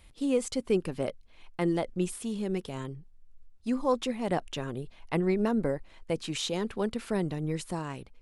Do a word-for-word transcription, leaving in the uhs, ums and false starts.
He is to think of it, and let me see him again. You hold your head up, Johnny, and remember that you shan't want a friend on your side.